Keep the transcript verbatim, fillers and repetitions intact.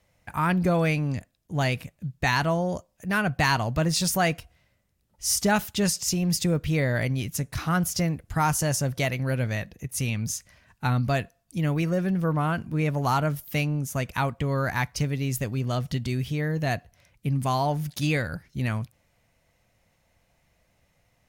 ongoing like battle, not a battle, but it's just like stuff just seems to appear and it's a constant process of getting rid of it, it seems. Um, but, you know, we live in Vermont. We have a lot of things like outdoor activities that we love to do here that involve gear, you know.